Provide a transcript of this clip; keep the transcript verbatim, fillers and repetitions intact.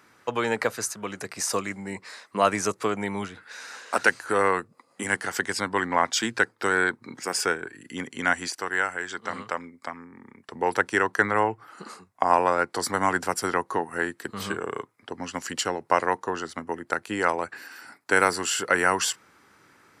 Lebo iné kafe ste boli takí solidní, mladí, zodpovední muži. A tak uh, iné kafe, keď sme boli mladší, tak to je zase in, iná história, hej, že tam, uh-huh. tam, tam to bol taký rock'n'roll, ale to sme mali dvadsať rokov, hej, keď uh-huh. uh, to možno fičalo pár rokov, že sme boli takí, ale teraz už, a ja už